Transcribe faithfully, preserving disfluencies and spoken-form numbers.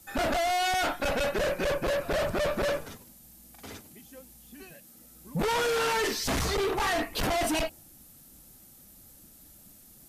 뭐야 씨발 개새